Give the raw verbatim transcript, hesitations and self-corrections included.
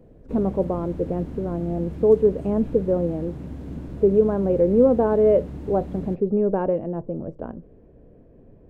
chemical bombs against Iranian soldiers and civilians. The U N later knew about it, Western countries knew about it, and nothing was done.